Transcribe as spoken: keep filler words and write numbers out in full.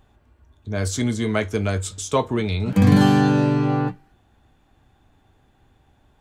You know, as soon as you make the notes stop ringing,